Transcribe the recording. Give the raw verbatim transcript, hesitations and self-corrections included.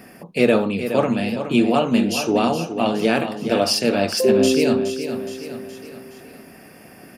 Era uniforme, igualment suau al llarg de la seva extensió.